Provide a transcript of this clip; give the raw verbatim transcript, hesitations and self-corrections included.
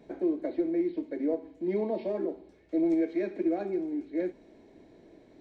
de educación media y superior, ni uno solo, en universidades privadas y en universidades